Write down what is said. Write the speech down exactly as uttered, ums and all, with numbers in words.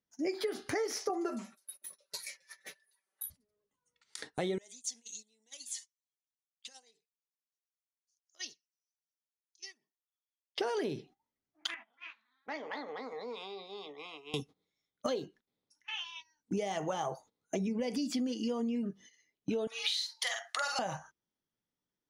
He just pissed on the... Are you ready to meet your new mate? Charlie. Oi. You. Charlie. Oi. Yeah, well, are you ready to meet your new, your new stepbrother?